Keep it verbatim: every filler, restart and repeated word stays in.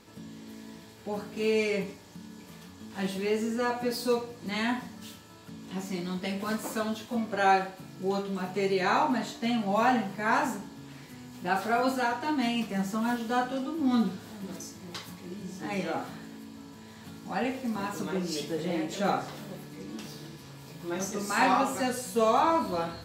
Porque às vezes a pessoa, né, assim, não tem condição de comprar o outro material, mas tem um óleo em casa, dá para usar também. A intenção é ajudar todo mundo. Aí, ó. Olha que massa bonita, gente, ó. Quanto mais você sova,